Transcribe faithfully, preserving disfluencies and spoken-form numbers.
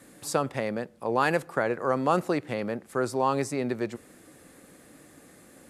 sum payment, a line of credit, or a monthly payment for as long as the individual